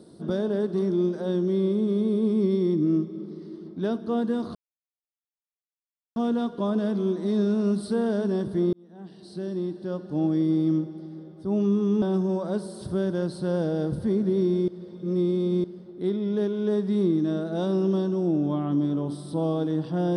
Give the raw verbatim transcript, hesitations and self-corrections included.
بلد الأمين لقد خلقنا الإنسان في أحسن تقويم ثم هو أسفل سافلين إلا الذين آمنوا وعملوا الصالحات